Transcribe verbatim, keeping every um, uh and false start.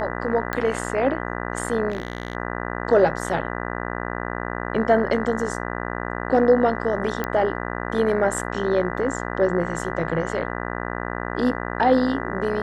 como crecer sin colapsar. Entonces, cuando un banco digital tiene más clientes, pues necesita crecer. Y ahí